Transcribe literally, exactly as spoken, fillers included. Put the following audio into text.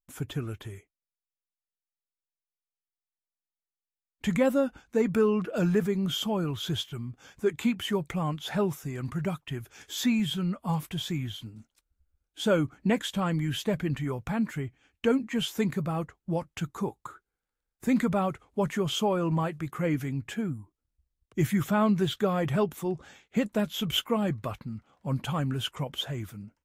fertility. Together they build a living soil system that keeps your plants healthy and productive season after season. So, next time you step into your pantry, don't just think about what to cook. Think about what your soil might be craving too. If you found this guide helpful, hit that subscribe button on Timeless Crops Haven.